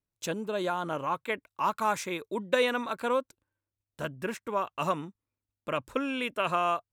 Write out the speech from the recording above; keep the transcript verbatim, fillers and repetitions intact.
चन्द्रयानराकेट् आकाशे उड्डयनम् अकरोत्, तद्दृष्ट्वा अहं प्रफुल्लितः।